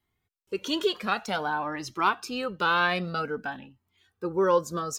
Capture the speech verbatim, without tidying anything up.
The Kinky Cocktail Hour is brought to you by Motor Bunny, the world's most